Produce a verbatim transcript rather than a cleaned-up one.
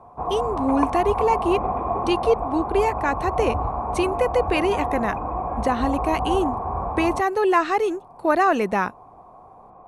ᱤᱧ ᱵᱷᱩᱞ ᱛᱟᱹᱨᱤᱠᱷ ᱞᱟᱹᱜᱤᱫ ᱴᱤᱠᱤᱴ ᱵᱩᱠ ᱨᱮᱭᱟᱜ ᱠᱟᱛᱷᱟᱛᱮ ᱪᱤᱱᱛᱟᱹᱛᱮ ᱯᱮᱨᱮᱡ ᱟᱠᱟᱱᱟ, ᱡᱟᱦᱟᱸ ᱞᱮᱠᱟ ᱤᱧ ᱯᱮ ᱪᱟᱸᱫᱳ ᱞᱟᱦᱟᱨᱤᱧ ᱠᱚᱨᱟᱣ ᱞᱮᱫᱟ ᱾